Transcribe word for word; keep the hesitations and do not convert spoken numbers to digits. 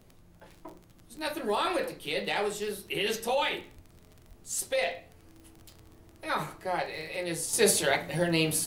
There's nothing wrong with the kid. That was just his toy. Spit. Oh, God. And his sister, her name's